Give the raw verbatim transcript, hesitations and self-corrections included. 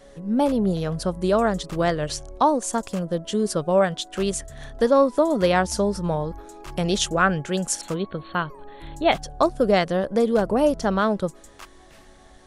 Many millions of the orange dwellers, all sucking the juice of orange trees, that although they are so small, and each one drinks so little sap, yet altogether they do a great amount of